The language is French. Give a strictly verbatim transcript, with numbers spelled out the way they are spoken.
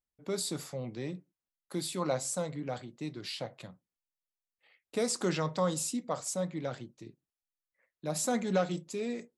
peut se fonder que sur la singularité de chacun. Qu'est-ce que j'entends ici par singularité? La singularité